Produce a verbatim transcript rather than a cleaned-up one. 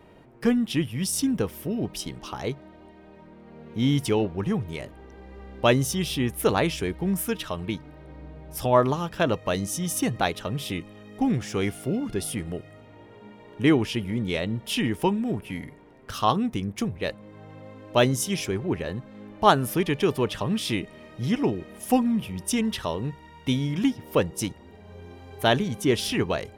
根植于心的服务品牌。一九五六年，本溪市自来水公司成立，从而拉开了本溪现代城市供水服务的序幕。六十余年栉风沐雨，扛鼎重任，本溪水务人伴随着这座城市一路风雨兼程，砥砺奋进，在历届市委